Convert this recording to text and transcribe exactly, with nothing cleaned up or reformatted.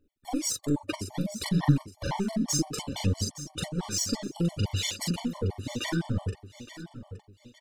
Facebook is used to manage payments and tickets to Muslim English together with German.